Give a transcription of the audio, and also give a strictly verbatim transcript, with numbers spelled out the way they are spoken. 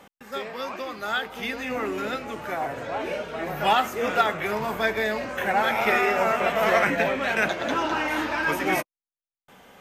Abandonar aqui em Orlando, cara. O Vasco da Gama vai ganhar um craque aí. Ó.